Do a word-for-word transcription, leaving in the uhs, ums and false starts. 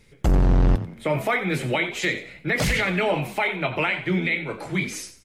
So I'm fighting this white chick. Next thing I know, I'm fighting a black dude named Raquise.